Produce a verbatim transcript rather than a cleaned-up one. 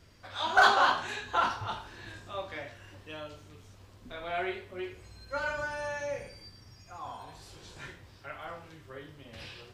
Okay. Yeah. Where are you? Are you? Run away! Oh. I don't believe Rayman.